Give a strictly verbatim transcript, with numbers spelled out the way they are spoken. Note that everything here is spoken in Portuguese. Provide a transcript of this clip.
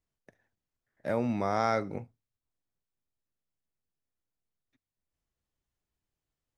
É um mago.